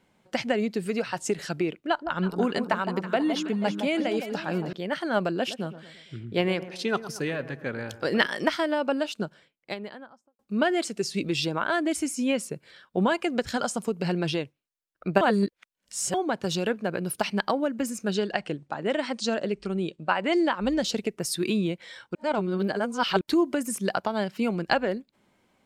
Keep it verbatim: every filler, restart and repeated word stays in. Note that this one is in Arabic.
تحضر يوتيوب فيديو حتصير خبير. لا, لا عم تقول انت عم بتبلش بمكان ليفتح عيونك. يعني نحن بلشنا يعني حكينا قصيات ذكر نحن بلشنا يعني انا اصلا ما درست تسويق بالجامعه، انا دارسه سياسه وما كنت بتخيل اصلا فوت بهالمجال. سوما تجاربنا بانه فتحنا اول بزنس مجال اكل، بعدين رحت تجاره الكترونيه، بعدين عملنا شركه تسويقيه، ونرى من الانصح تو بزنس اللي قطعنا فيهم من قبل